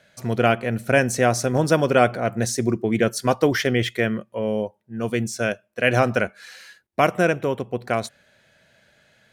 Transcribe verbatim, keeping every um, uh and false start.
Modrák and Friends. Já jsem Honza Modrák a dnes si budu povídat s Matoušem Ježkem o novince Threadhunter. Partnerem tohoto podcastu